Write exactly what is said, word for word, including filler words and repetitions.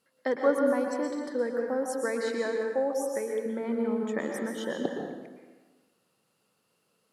It was mated to a close-ratio four-speed manual transmission.